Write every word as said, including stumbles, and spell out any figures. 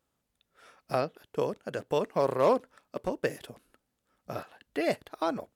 Al tón ad apon horon, apo beton. Al det ano.